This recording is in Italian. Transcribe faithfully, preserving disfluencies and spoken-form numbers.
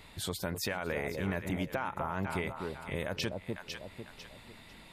sostanziale inattività, anche eh, accett-